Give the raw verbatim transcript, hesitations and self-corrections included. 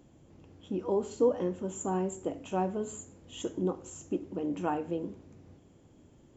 he also emphasised that drivers should not speed when driving